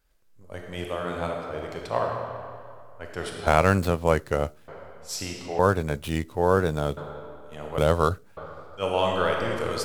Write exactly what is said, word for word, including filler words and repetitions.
like me learning how to play the guitar. Like there's patterns of like a C chord and a G chord and a, you know, whatever. The longer I do those,